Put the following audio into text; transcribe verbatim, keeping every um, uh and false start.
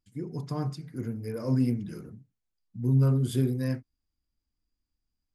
otantik ürünleri alayım diyorum. Bunların üzerine